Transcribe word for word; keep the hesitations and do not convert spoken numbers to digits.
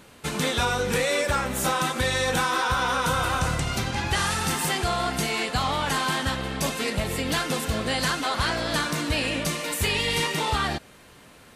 Bilal redan samera. Dansen går till Dalarna och till Hälsingland och Skåneland och Halland med. Se på all